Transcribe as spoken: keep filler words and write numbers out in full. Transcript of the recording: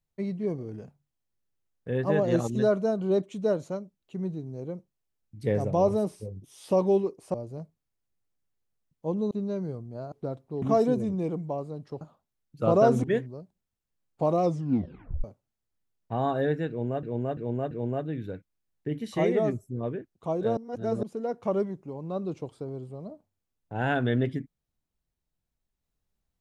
gidiyor böyle. Evet evet Ama ya anla eskilerden rapçi dersen kimi dinlerim? Ya Ceza var. bazen S- Sagol bazen. Onu dinlemiyorum ya. Dertli olur. Kayra dinlerim bazen çok. Zaten Farazi bir da. Farazi. ha evet evet onlar onlar onlar onlar da güzel. Peki şey ne Kayra diyorsun abi? Kayra Ee, Gaz mesela Karabüklü. Ondan da çok severiz onu. ha memleket